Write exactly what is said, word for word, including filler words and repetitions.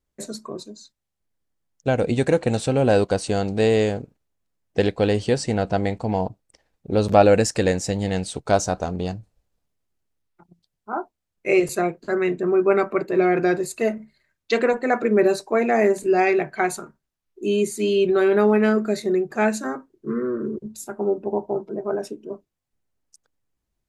esas cosas. Claro, y yo creo que no solo la educación de, del colegio, sino también como los valores que le enseñen en su casa también. ¿Ah? Exactamente, muy buen aporte. La verdad es que yo creo que la primera escuela es la de la casa. Y si no hay una buena educación en casa, mm, está como un poco complejo la situación.